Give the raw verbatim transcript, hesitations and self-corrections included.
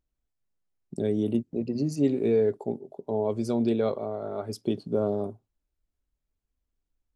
Aí ele ele dizia, ele, eh, com com a visão dele a a respeito da